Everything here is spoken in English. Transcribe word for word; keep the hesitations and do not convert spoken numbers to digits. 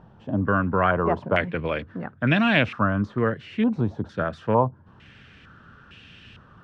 and burn brighter, Definitely. respectively. Yeah. And then I have friends who are hugely successful